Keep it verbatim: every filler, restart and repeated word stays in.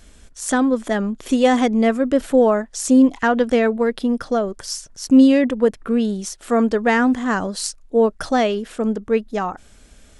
Some of them Thea had never before seen out of their working clothes, smeared with grease from the roundhouse or clay from the brickyard.